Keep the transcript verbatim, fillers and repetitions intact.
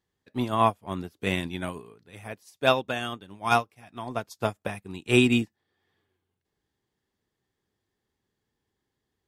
me off on this band. You know, they had Spellbound and Wildcat and all that stuff back in the eighties.